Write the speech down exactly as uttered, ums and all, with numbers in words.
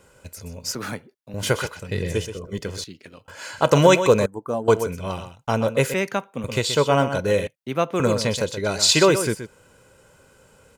やつもすごい面白かったんで、えー、ぜひとも見てほしいけど、あともう一個ね僕は覚えてるのは、あの エフエー カップの決勝かなんかでリバプールの選手たちが白いスーツ